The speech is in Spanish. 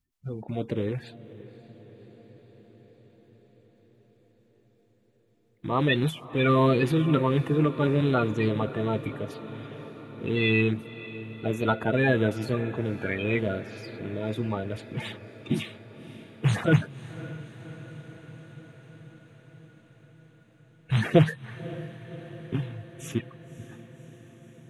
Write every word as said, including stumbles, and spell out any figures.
Son como tres, más o menos, pero eso es- normalmente solo pasa en las de matemáticas. Eh, las de la carrera ya sí son con entregas, son más humanas. Sí.